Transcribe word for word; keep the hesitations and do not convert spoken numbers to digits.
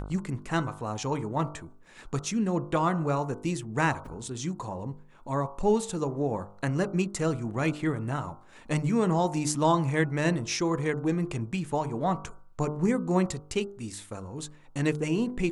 You can camouflage all you want to, but you know darn well that these radicals, as you call them, are opposed to the war, and let me tell you right here and now, and you and all these long-haired men and short-haired women can beef all you want to, but we're going to take these fellows, and if they ain't paid